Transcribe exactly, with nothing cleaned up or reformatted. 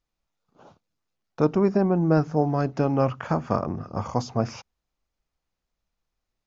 Dydw i ddim yn meddwl mai dyna'r cyfan, achos mae llawer